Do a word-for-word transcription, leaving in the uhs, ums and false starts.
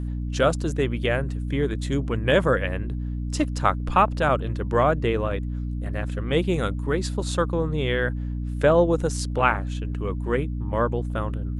Just as they began to fear the tube would never end, Tik-Tok popped out into broad daylight, and after making a graceful circle in the air, fell with a splash into a great marble fountain.